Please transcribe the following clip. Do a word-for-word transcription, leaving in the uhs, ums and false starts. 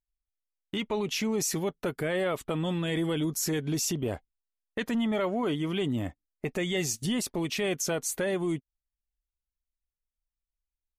И получилась вот такая автономная революция для себя. Это не мировое явление, это я здесь, получается, отстаиваю